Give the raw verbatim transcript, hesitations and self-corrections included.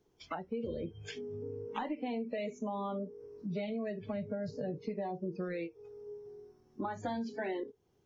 bipedally. I became Faith's mom January the twenty-first of two thousand three. My son's friend